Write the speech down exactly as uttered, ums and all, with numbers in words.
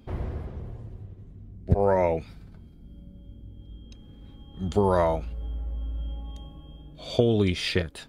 Bro. Bro. Holy shit.